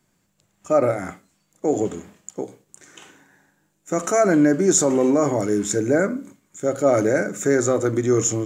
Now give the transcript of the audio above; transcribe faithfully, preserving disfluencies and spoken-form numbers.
Qara'a, okudu. Oku. Fekale Nebi sallallahu aleyhi ve sellem, fekale, fe zaten biliyorsunuz